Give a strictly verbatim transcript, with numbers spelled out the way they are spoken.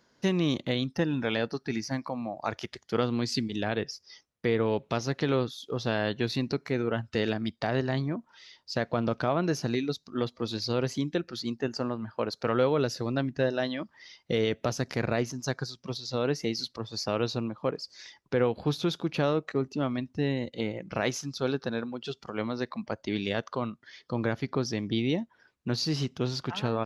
Ryzen y- e Intel en realidad utilizan como arquitecturas muy similares, pero pasa que los, o sea, yo siento que durante la mitad del año, o sea, cuando acaban de salir los, los procesadores Intel, pues Intel son los mejores, pero luego la segunda mitad del año eh, pasa que Ryzen saca sus procesadores y ahí sus procesadores son mejores. Pero justo he escuchado que últimamente eh, Ryzen suele tener muchos problemas de compatibilidad con, con gráficos de Nvidia. No sé si tú has escuchado.